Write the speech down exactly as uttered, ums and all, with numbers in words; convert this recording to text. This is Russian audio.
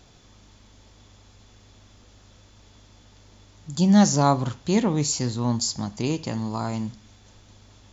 динозавр первый сезон смотреть онлайн